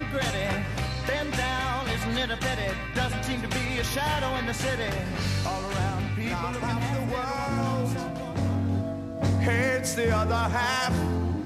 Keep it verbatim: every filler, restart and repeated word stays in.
Gritty, them down, isn't it a pity? Doesn't seem to be a shadow in the city. All around, people looking at the world hates the other half.